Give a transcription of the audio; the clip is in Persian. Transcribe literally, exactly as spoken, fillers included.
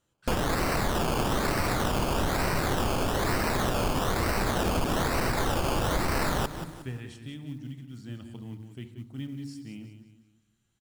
فرشته اونجوری که تو ذهن خودمون فکر میکنیم نیستیم.